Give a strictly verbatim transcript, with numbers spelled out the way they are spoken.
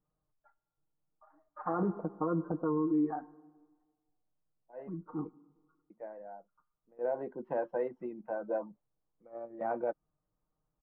सारी थकावट खत्म हो गई यार। भाई बिल्कुल। ठीक है यार। मेरा भी कुछ ऐसा ही सीन था जब मैं यहाँ घर